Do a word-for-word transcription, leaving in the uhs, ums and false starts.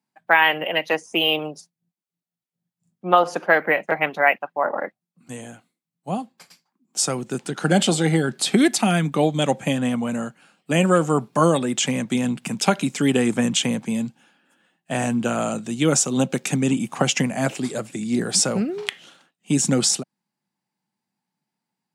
a friend, and it just seemed most appropriate for him to write the foreword. Yeah. Well, so the, the credentials are here. Two-time gold medal Pan Am winner, Land Rover Burley champion, Kentucky three-day event champion, and uh, the U S Olympic Committee Equestrian Athlete of the Year. So mm-hmm. he's no slouch.